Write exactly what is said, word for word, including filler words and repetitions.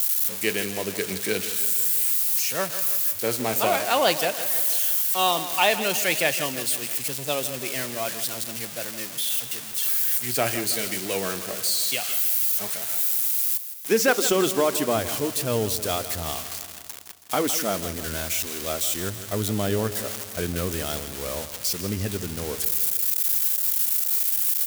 get in while the getting's good. Sure. That's my thought. All right, I like that. Um, I have no straight cash home this week because I thought it was going to be Aaron Rodgers and I was going to hear better news. I didn't. You thought he was going to be lower in price? Yeah. Okay. This episode is brought to you by Hotels dot com. I was traveling internationally last year. I was in Mallorca. I didn't know the island well. I said, let me head to the north.